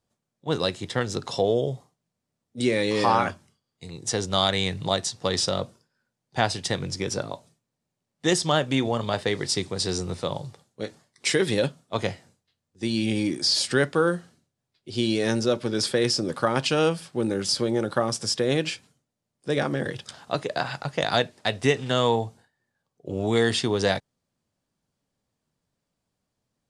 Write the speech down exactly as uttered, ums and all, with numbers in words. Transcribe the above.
What, like he turns the coal yeah, yeah, hot yeah. and it says naughty and lights the place up. Pastor Timmons gets out. This might be one of my favorite sequences in the film. Wait, trivia. Okay. The stripper he ends up with his face in the crotch of when they're swinging across the stage, they got married. Okay, okay. I, I didn't know where she was at.